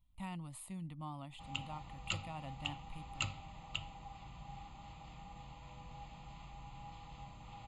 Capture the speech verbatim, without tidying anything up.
can was soon demolished, and the doctor took out a damp paper.